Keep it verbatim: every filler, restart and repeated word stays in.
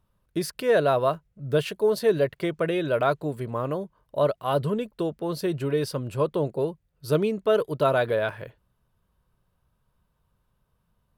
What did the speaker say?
इसके अलावा, दशकों से लटके पड़े लड़ाकू विमानों और आधुनिक तोपों से जुड़े समझौतों को जमीन पर उतारा गया है।